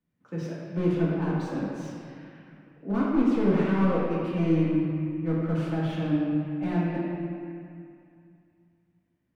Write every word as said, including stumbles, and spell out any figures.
This made from absence. Walk me through how it became your profession and